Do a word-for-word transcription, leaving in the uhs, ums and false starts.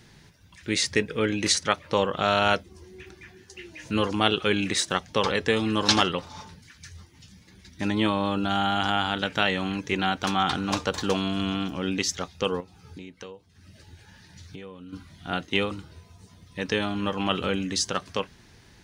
twisted oil distractor at normal oil distractor. Ito yung normal, oh. Yan nyo, nahahalata yung tinatamaan ng tatlong oil distractor, oh. Dito, yun, at yun. Ito yung normal oil distractor.